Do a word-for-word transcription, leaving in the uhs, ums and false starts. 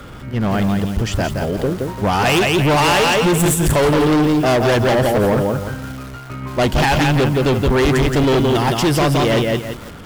You know, I need to push that boulder. Right? Right? This is totally uh, Red Ball four. Like having the, the, the bridge with the little notches on the edge.